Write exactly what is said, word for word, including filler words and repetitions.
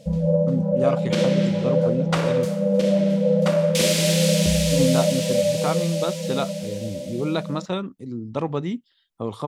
بيعرف يحدد الضربة دي كانت لأ مش بتاع مين بس، لأ يعني يقول لك مثلًا الضربة دي أو الخبطة